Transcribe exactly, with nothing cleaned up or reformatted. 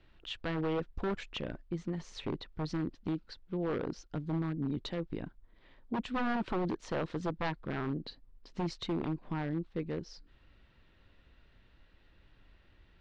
which by way of portraiture is necessary to present the explorers of the modern utopia, which will unfold itself as a background to these two inquiring figures.